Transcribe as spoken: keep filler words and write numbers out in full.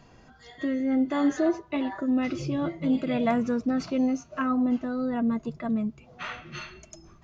Desde entonces, el comercio entre las dos naciones ha aumentado dramáticamente.